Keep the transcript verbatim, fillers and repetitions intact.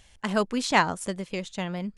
"I hope we shall," said the fierce gentleman.